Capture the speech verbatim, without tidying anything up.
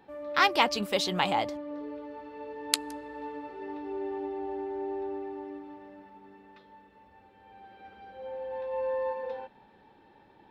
I'm catching fish in my head.